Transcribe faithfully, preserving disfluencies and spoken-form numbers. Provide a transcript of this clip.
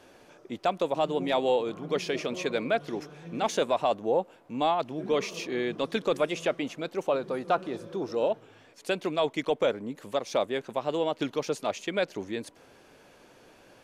I tamto wahadło miało długość sześćdziesiąt siedem metrów. Nasze wahadło ma długość no, tylko dwadzieścia pięć metrów, ale to i tak jest dużo. W Centrum Nauki Kopernik w Warszawie wahadło ma tylko szesnaście metrów, więc